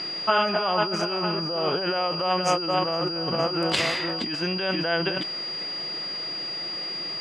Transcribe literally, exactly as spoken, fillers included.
kapısında öyle adam sızladı, yüzünden derdi.